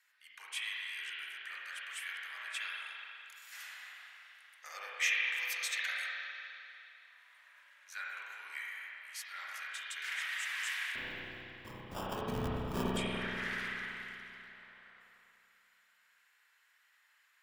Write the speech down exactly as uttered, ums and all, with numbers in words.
i pocieli je, żeby wyplątać poćwiartowane ciało. A robi się kurwa coraz ciekawie. Zanurkuję i sprawdzę, czy czegoś nie przyjdzie.